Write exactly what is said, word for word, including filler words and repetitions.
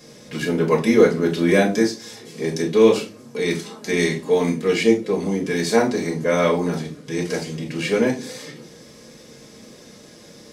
institución deportiva, el Club de Estudiantes, este, todos este, con proyectos muy interesantes en cada una de estas instituciones.